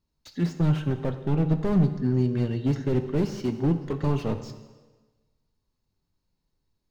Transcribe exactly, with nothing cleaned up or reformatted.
С нашими партнерами дополнительные меры, если репрессии будут продолжаться.